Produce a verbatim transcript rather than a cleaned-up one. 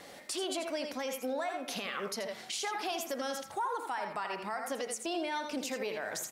strategically placed leg cam to showcase the most qualified body parts of its female contributors.